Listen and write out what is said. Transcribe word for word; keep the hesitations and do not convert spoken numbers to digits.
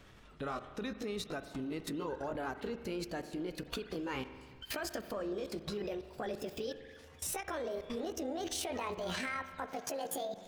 There are three things that you need to know, or there are three things that you need to keep in mind. First of all, you need to give them quality feed. Secondly, you need to make sure that they have opportunity